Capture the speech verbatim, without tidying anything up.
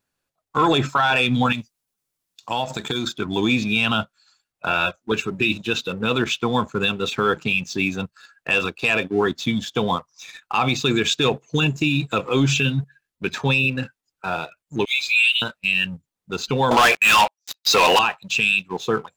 early Friday morning off the coast of Louisiana, uh, which would be just another storm for them this hurricane season as a Category two storm. Obviously, there's still plenty of ocean between uh, Louisiana and the storm right now, so a lot can change. We'll certainly